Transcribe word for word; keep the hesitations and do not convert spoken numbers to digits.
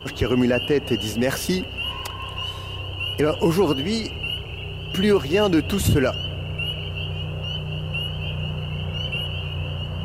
qui remuent la tête et disent merci. Et bien aujourd'hui, plus rien de tout cela.